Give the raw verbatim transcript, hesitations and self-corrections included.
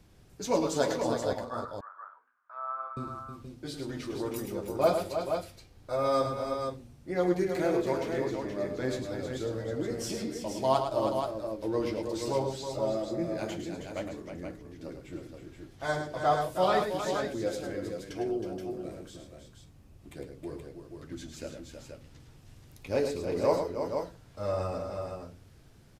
This one looks like it looks like um, this is the reach we're rotating on the left. left. Um, um, you know, we did kind of rotate on the basis and observing, and we didn't see a lot of erosion of the slopes. Uh, we didn't actually see back to back back to tell you the truth. And about five percent we estimated of total and total banks. Okay, we're we're reducing seven. Okay, so there you are. Uh,